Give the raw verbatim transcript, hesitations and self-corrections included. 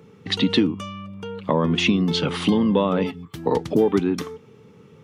sixty-two. Our machines have flown by or orbited